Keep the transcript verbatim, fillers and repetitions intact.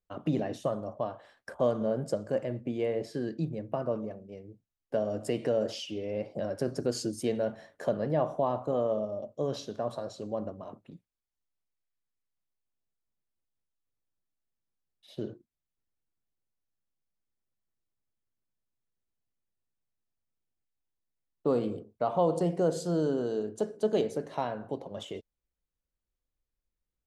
啊币来算的话，可能整个 M B A 是一年半到两年的这个学呃这这个时间呢，可能要花个二十到三十万的马币。是。对，然后这个是这这个也是看不同的学